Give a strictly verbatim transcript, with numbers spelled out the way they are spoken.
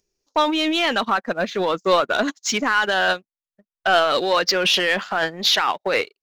方便面的话可能是我做的，其他的呃我就是很少会